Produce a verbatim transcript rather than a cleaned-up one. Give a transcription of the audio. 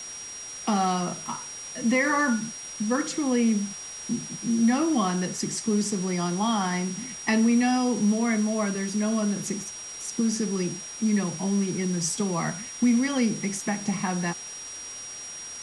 uh, there are virtually no one that's exclusively online, and we know more and more there's no one that's ex- exclusively, you know, only in the store. We really expect to have that